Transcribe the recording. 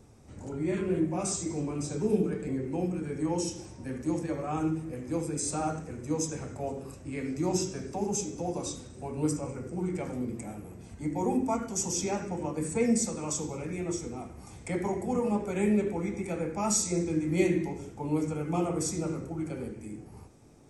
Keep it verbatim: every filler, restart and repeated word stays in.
Gobierne en paz y con mansedumbre en el nombre de Dios, del Dios de Abraham, el Dios de Isaac, el Dios de Jacob y el Dios de todos y todas por nuestra República Dominicana. Y por un pacto social por la defensa de la soberanía nacional, que procura una perenne política de paz y entendimiento con nuestra hermana vecina República de Haití.